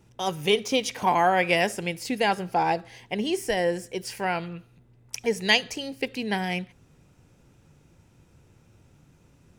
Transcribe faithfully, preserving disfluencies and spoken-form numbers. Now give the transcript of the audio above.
a vintage car, I guess. I mean, it's two thousand five. And he says it's from his nineteen fifty-nine